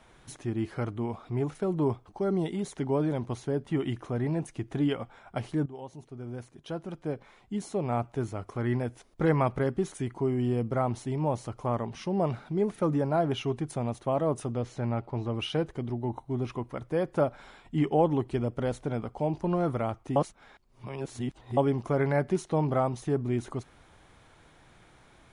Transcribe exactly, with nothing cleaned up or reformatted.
Richardu Milfeldu, kojem je iste godine posvetio i klarinetski trio, a hiljadu osamsto devedeset četvrte i sonate za klarinet. Prema prepisci koju je Brahms imao sa Klarom Schumann, Milfeld je najviše uticao na stvaraoca da se nakon završetka drugog gudačkog kvarteta i odluke da prestane da komponuje vrati. Ovim klarinetistom Brahms je blisko